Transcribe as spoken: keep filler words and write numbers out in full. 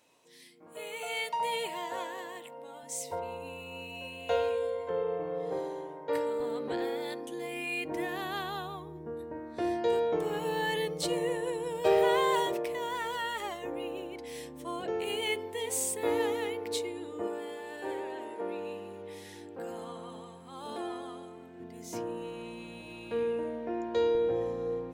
in the atmosphere. Come and lay down the burden you have carried, for in this sanctuary, God is here.